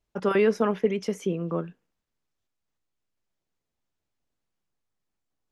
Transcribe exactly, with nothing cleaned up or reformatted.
Io sono felice single.